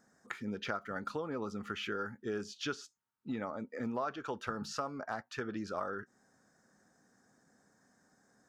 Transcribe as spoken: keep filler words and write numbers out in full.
in the chapter on colonialism for sure, is just, you know, in, in logical terms, some activities are